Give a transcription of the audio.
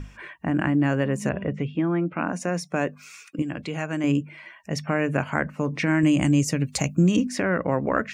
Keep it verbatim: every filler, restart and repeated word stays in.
And I know that it's a it's a healing process, but, you know, do you have any, as part of the Heartful journey, any sort of techniques or, or workshops